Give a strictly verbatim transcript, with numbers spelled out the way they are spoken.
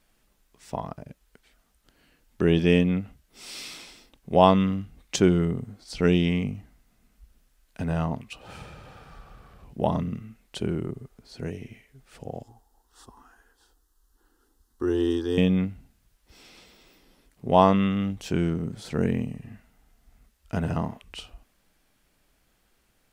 five. Breathe in, one, two, three, and out, one, two, three, four, five. Breathe in, one, two, three, and out,